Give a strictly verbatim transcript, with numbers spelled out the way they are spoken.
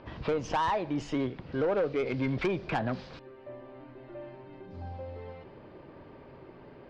Pensai, dissi loro che impiccano.